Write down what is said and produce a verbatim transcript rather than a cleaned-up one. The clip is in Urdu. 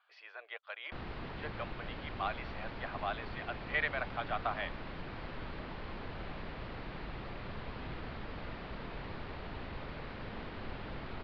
سیزن کے قریب مجھے کمپنی کی مالی صحت کے حوالے سے اندھیرے میں رکھا جاتا ہے.